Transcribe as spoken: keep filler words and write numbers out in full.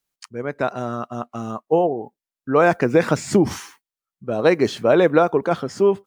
באמת האור לא היה כזה חשוף, והרגש והלב לא היה כל כך חשוף,